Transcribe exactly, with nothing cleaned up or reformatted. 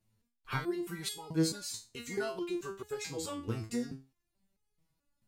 Hiring for your small business? If you're not looking for professionals on LinkedIn,